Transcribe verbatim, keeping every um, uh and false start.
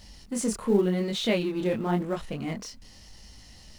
This is cool and in the shade if you don't mind roughing it.